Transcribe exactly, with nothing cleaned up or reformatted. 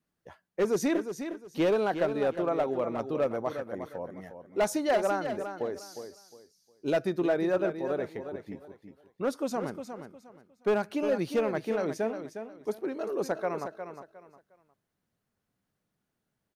Es decir, es decir, quieren la quieren candidatura a la gubernatura de Baja California. California. La silla la grande, grande, pues, pues, la titularidad, la titularidad del Poder Ejecutivo. ejecutivo. No es cosa, no menos. Es cosa menos. Pero ¿a quién Pero le dijeron, a quién le avisaron? Pues primero lo sacaron a...